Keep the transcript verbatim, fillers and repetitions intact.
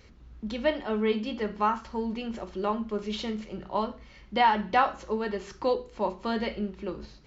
Given already the vast holdings of long positions in oil, there are doubts over the scope for further inflows.